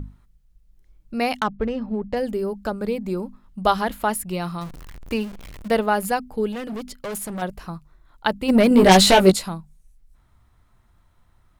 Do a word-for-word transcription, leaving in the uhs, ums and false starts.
ਮੈਂ ਆਪਣੇ ਹੋਟਲ ਦਿਓ ਕਮਰੇ ਦਿਓ ਬਾਹਰ ਫਸ ਗਿਆ ਹਾਂ ਤੇ ਦਰਵਾਜ਼ਾ ਖੋਲ੍ਹਣ ਵਿੱਚ ਅਸਮਰੱਥ ਹਾਂ, ਅਤੇ ਮੈਂ ਨਿਰਾਸ਼ਾ ਵਿੱਚ ਹਾਂ।